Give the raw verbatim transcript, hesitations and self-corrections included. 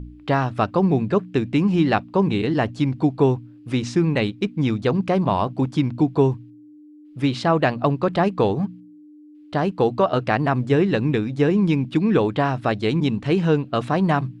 Ra và có nguồn gốc từ tiếng Hy Lạp có nghĩa là chim cu cô, vì xương này ít nhiều giống cái mỏ của chim cu cô. Vì sao đàn ông có trái cổ? Trái cổ có ở cả nam giới lẫn nữ giới nhưng chúng lộ ra và dễ nhìn thấy hơn ở phái nam.